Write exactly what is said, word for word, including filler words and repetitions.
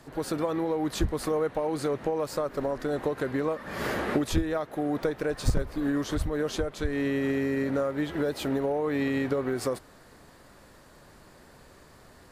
Posle dva nula ući, posle ove pauze od pola sata, malo te ne kolika je bila, ući jako u taj treći set i ušli smo još jače i na većem nivou i dobili sastav.